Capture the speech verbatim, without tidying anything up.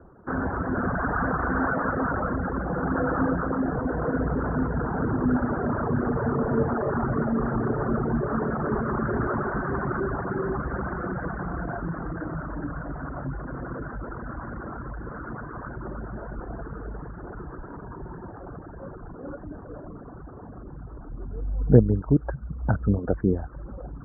Benvingut a Sonografia.